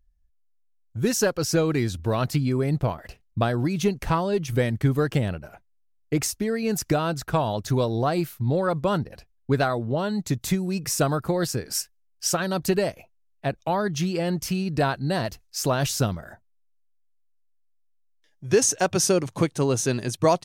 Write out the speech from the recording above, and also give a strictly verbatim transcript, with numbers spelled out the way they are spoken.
This episode is brought to you in part by Regent College, Vancouver, Canada. Experience God's call to a life more abundant with our one to two week summer courses. Sign up today at rgnt.net slash summer. This episode of Quick to Listen is brought